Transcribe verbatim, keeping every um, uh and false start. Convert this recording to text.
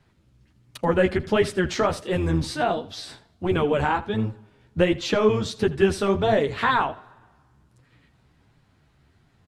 Or they could place their trust in themselves. We know what happened. They chose to disobey. How?